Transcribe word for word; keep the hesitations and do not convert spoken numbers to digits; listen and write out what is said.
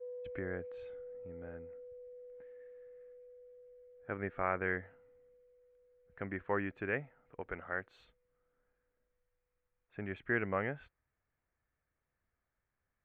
Spirit. Amen. Heavenly Father, we come before you today with open hearts. Send your Spirit among us